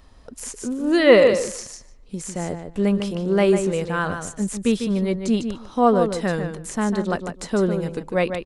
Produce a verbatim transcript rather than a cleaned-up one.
What's this? He said, blinking lazily at Alice and speaking in a deep, hollow tone that sounded like the tolling of a great